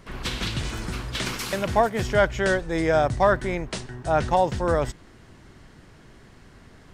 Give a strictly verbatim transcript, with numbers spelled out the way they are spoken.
In the parking structure, the uh, parking uh, called for a